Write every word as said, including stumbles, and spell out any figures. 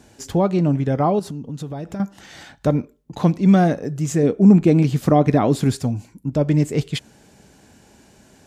ins Tor gehen und wieder raus und, und so weiter, dann kommt immer diese unumgängliche Frage der Ausrüstung. Und da bin ich jetzt echt gespannt.